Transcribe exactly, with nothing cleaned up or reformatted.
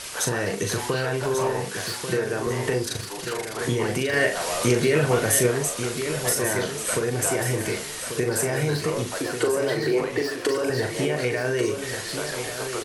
O sea, eso fue algo de verdad muy intenso. Y el día, y el día de las votaciones, y el día de las votaciones, o sea, fue demasiada gente, demasiada gente y todo el ambiente, toda la energía era de